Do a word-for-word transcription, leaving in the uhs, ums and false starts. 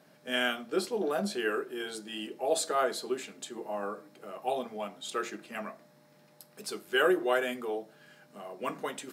And this little lens here is the all-sky solution to our uh, all-in-one Starshoot camera. It's a very wide-angle uh, one point two